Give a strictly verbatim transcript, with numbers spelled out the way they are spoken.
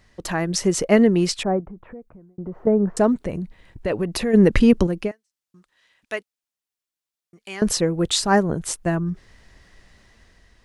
Times his enemies tried to trick him into saying something that would turn the people against him, but an answer which silenced them.